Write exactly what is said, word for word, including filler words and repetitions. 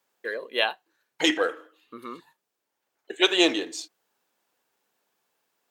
Material, yeah. Paper. Mm-hmm. If you're the Indians,